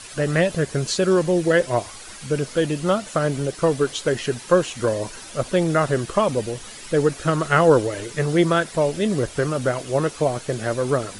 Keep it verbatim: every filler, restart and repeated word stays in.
They met a considerable way off, but if they did not find in the coverts they should first draw, a thing not improbable, they would come our way, and we might fall in with them about one o'clock and have a run.